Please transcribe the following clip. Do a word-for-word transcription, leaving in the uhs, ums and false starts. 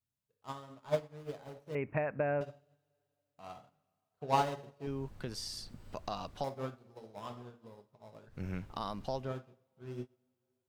Um, I agree. I'd say Pat Bev, uh, Kawhi at the two, because uh, Paul George is a little longer, a little taller. Mm-hmm. Um, Paul George at three,